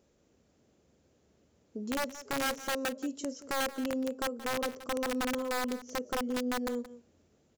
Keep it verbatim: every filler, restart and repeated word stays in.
детская соматическая клиника город коломна улица калинина